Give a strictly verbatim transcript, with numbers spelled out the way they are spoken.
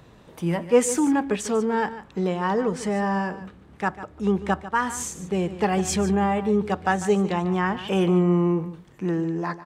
es una persona leal, o sea, incapaz de traicionar, incapaz de engañar en la